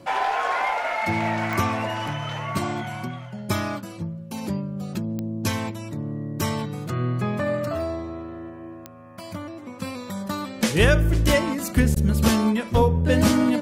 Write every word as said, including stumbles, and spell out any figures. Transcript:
Every day is Christmas when you open